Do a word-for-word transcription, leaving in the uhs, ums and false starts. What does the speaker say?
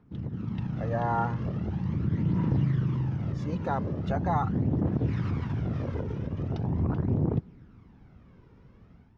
Kaya sikap, tiyaga.